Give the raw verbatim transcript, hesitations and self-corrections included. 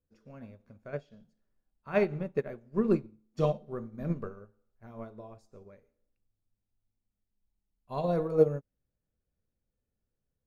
twenty of Confessions, I admit that I really don't remember how I lost the weight. All I really remember